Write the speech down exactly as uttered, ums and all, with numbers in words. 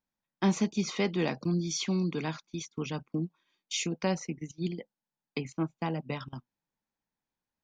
Insatisfait de la condition de l'artiste au Japon, Shiota s'exile et s'installe à Berlin.